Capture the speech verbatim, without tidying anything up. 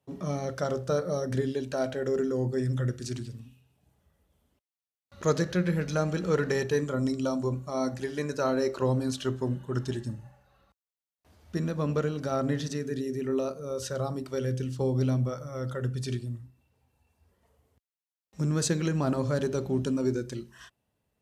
ആ, കറുത്ത ആ, ഗ്രില്ലിൽ ടാറ്റയുടെ ഒരു ലോഗോയും ഘടിപ്പിച്ചിരിക്കുന്നു. പ്രൊജക്റ്റഡ് ഹെഡ്ലാമ്പിൽ ഒരു ഡേ ടൈം റണ്ണിംഗ് ലാമ്പും ആ, ഗ്രില്ലിന് താഴെ ക്രോമിയം സ്ട്രിപ്പും കൊടുത്തിരിക്കുന്നു. പിന്നെ ബമ്പറിൽ ഗാർണിഷ് ചെയ്ത രീതിയിലുള്ള ആ, സെറാമിക് വലയത്തിൽ ഫോഗ് ലാമ്പ് ആ, ഘടിപ്പിച്ചിരിക്കുന്നു. മുൻവശങ്ങളിൽ മനോഹാരിത കൂട്ടുന്ന വിധത്തിൽ